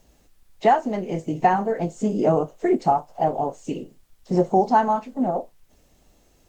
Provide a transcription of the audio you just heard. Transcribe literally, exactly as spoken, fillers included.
Jasmine is the founder and C E O of Free Talk, L L C. She's a full-time entrepreneur.